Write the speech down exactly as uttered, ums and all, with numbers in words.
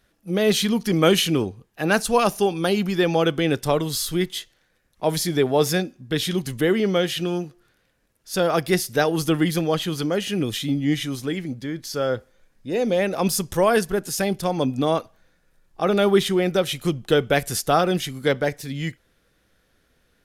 Man, she looked emotional. And that's why I thought maybe there might have been a title switch. Obviously there wasn't, but she looked very emotional. So I guess that was the reason why she was emotional. She knew she was leaving, dude. So yeah, man, I'm surprised, but at the same time, I'm not. I don't know where she'll end up. She could go back to Stardom. She could go back to the U K.